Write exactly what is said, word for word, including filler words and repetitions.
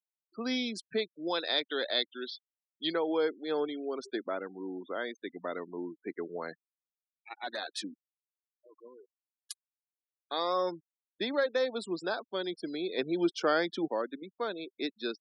Please pick one actor or actress. You know what? We don't even want to stick by them rules. I ain't sticking by them rules. Picking one. I, I got two. Oh, go ahead. Um, D. Ray Davis was not funny to me, and he was trying too hard to be funny. It just